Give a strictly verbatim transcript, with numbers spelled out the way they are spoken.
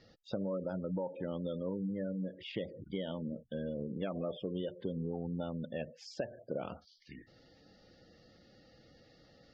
Sen var det det här med bakgrunden, Ungern, Tjeckien, eh, gamla Sovjetunionen et cetera.